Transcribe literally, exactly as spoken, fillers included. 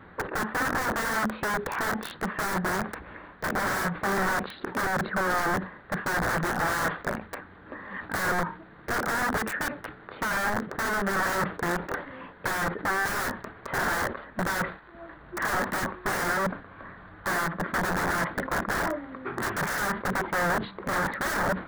It's not my goal to catch the furthest, but not so much to toward the furthest elastic. Um, the, uh, the trick to finding the elastic is not to let this concept down of the furthest elastic like that. It has to be finished in twelve.